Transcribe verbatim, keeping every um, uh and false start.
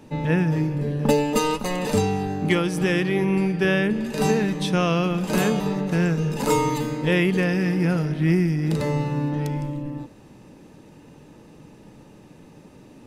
eyle. Gözlerinde de çarede eyle yarim.